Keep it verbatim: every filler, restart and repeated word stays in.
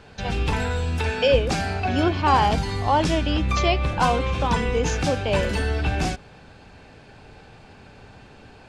If you have already checked out from this hotel,